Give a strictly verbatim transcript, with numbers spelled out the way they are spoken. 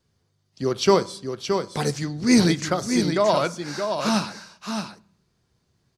Your choice, your choice. But if you really, if trust, you really in God, trust in God, hard, hard.